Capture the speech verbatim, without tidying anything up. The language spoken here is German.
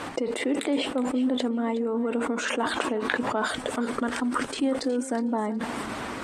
Der tödlich verwundete Major wurde vom Schlachtfeld gebracht und man amputierte sein Bein.